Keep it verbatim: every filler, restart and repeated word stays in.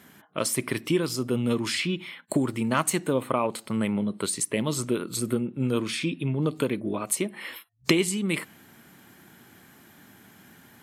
секретира, за да наруши координацията в работата на имунната система, за да, за да наруши имунната регулация, тези механизми